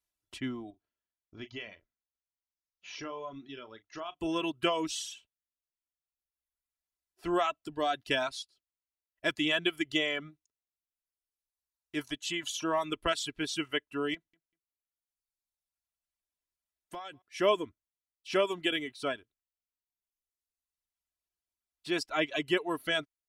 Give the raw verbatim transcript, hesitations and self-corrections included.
to the game. Show them, you know, like drop a little dose throughout the broadcast. At the end of the game, if the Chiefs are on the precipice of victory, fine, show them. Show them getting excited. Just, I, I get where fans